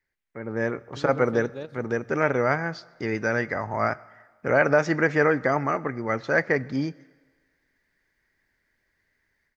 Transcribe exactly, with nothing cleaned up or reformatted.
Perder, o ¿Tú qué sea, prefieres perder, de eso? perderte las rebajas y evitar el caos. Joda. Yo la verdad sí prefiero el caos, mano, porque igual sabes que aquí